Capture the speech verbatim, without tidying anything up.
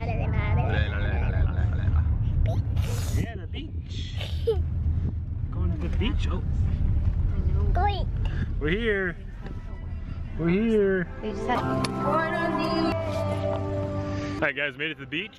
Yeah, the beach. Going to the beach. Oh. Going. We're here. We're here. Alright guys, made it to the beach.